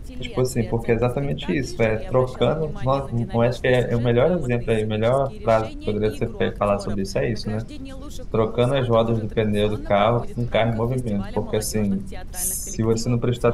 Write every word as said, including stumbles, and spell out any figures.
Tipo assim, porque é exatamente isso, é trocando, nossa, não acho que é, é o melhor exemplo aí, a melhor frase que poderia ser feita falar sobre isso é isso, né? Trocando as rodas do pneu do carro com o carro em movimento, porque assim, se você não prestar